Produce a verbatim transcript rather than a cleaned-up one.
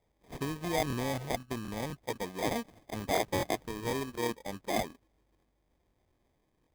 Prussia may have been known for the wealth and power of her railroad employees.